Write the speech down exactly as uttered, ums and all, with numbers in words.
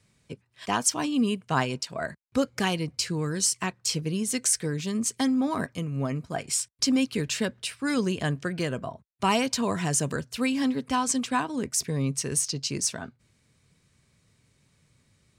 That's why you need Viator. Book guided tours, activities, excursions, and more in one place to make your trip truly unforgettable. Viator has over three hundred thousand travel experiences to choose from.